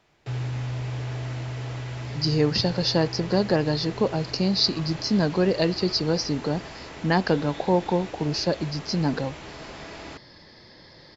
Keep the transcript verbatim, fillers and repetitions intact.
gihe ubushakashatsi bwagaragaje ko akenshi igitsina gore ari cyo cyibasirwa n'aka gakoko kurusha igitsina gabo.